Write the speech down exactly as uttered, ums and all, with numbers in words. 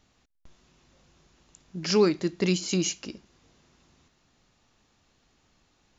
джой ты три сиськи